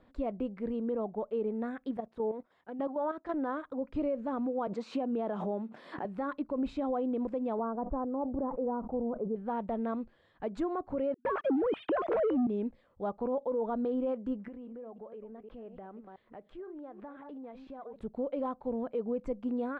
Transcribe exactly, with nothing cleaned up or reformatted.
kia digrii mirongo iri na ithatu. Naguo wa kana gukire thaa mugwanja cia miaraho. Thaa ikumi cia hwaini muthenya wa gatano mbura igakorwo igithandana. Juma kuri ni wakorwo urugameire digrii mirongo iri na kenda. Kiumia thaa inya cia utuku igakorwo igwite nginya